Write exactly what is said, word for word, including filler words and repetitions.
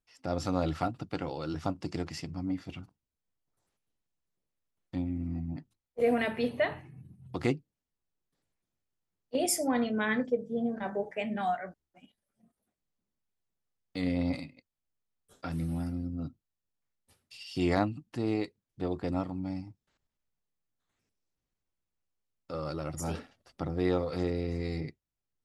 Estaba pensando en elefante, pero el elefante creo que sí es mamífero. Eh, ¿Quieres una pista? ok, Es un animal que tiene una boca enorme. eh, animal gigante de boca enorme. Oh, la verdad, Sí. estoy perdido. Eh,